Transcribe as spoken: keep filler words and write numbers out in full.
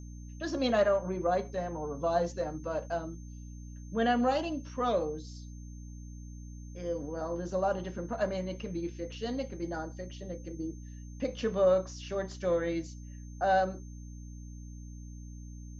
Doesn't mean I don't rewrite them or revise them, but um, when I'm writing prose, it, well, there's a lot of different, I mean, it can be fiction, it can be nonfiction, it can be picture books, short stories. Um,